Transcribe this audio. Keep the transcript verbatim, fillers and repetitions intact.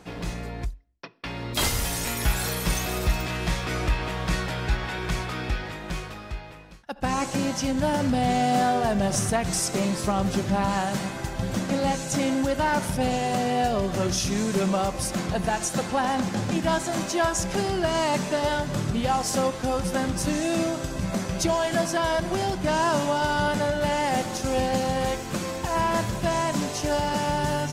A package in the mail, M S X games from Japan. Collecting without fail those shoot 'em ups, that's the plan. He doesn't just collect them, he also codes them too. Join us and we'll go on electric adventures.